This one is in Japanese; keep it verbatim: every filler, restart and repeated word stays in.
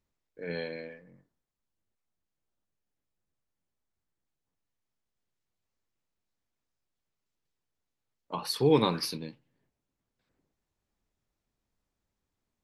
えー、あ、そうなんですね。